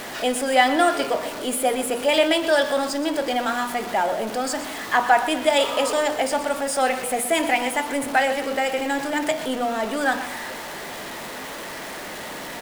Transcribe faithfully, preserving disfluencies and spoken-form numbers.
en su diagnóstico y se dice qué elemento del conocimiento tiene más afectado. Entonces, a partir de ahí, esos, esos profesores se centran en esas principales dificultades que tienen los estudiantes y nos ayudan